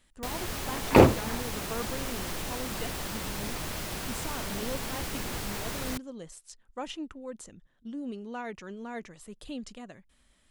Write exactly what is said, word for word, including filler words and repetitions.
Through all the splashing and yarning of reverberating and colored jet vision, he saw the mail-clad figures on the other end of the lists, rushing towards him, looming larger and larger as they came together.